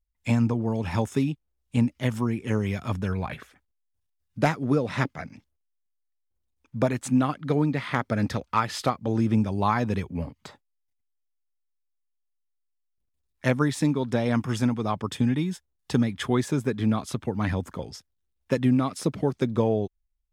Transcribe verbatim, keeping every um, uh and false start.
and the world healthy in every area of their life. That will happen. But it's not going to happen until I stop believing the lie that it won't. Every single day I'm presented with opportunities to make choices that do not support my health goals, that do not support the goal